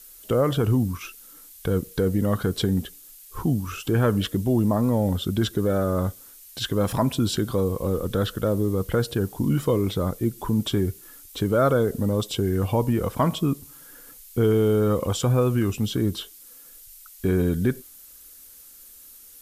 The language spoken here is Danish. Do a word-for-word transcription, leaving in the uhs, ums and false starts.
størrelse af et hus, da, da vi nok havde tænkt, hus, det her vi skal bo i mange år, så det skal være, det skal være fremtidssikret, og, og der skal derved være plads til at kunne udfolde sig, ikke kun til, til hverdag, men også til hobby og fremtid. Øh, og så havde vi jo sådan set øh, lidt